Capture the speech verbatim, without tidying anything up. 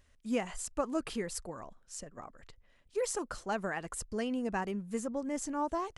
Yes, but look here, Squirrel, said Robert. You're so clever at explaining about invisibleness and all that.